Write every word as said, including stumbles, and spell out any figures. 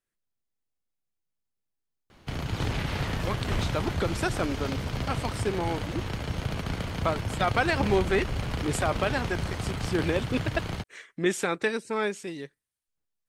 Ok, je t'avoue que comme ça, ça me donne pas forcément envie. Enfin, ça a pas l'air mauvais, mais ça a pas l'air d'être exceptionnel. Mais c'est intéressant à essayer.